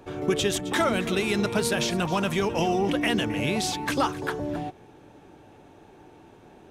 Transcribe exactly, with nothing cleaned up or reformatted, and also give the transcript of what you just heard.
which is currently in the possession of one of your old enemies, Cluck.